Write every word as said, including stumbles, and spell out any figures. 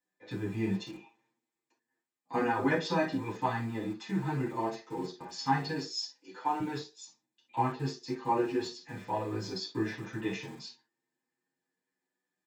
of Unity. On our website, you will find nearly two hundred articles by scientists, economists, artists, ecologists, and followers of spiritual traditions.